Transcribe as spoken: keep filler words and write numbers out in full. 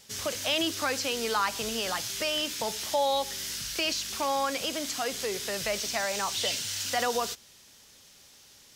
Put any protein you like in here, like beef or pork, fish, prawn, even tofu for a vegetarian option. That'll work.